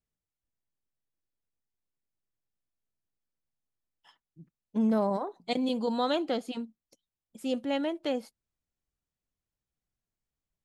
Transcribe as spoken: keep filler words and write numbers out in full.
No, en ningún momento, sim- simplemente es,